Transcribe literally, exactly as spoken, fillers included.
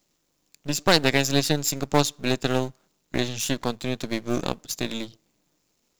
Despite the cancellation, Singapore's bilateral relationship continued to be built up steadily.